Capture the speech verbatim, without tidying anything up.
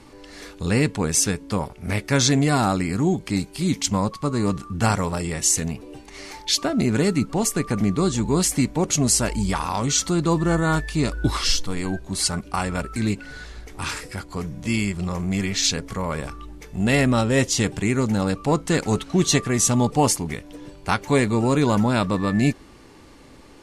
Lepo je sve to, ne kažem ja, ali ruke i kičma otpadaju od darova jeseni. Šta mi vredi posle kad mi dođu gosti i počnu sa jao, što je dobra rakija, uh, što je ukusan ajvar, ili ah, kako divno miriše proja. Nema veće prirodne lepote od kuće kraj samoposluge. Tako je govorila moja baba Mika.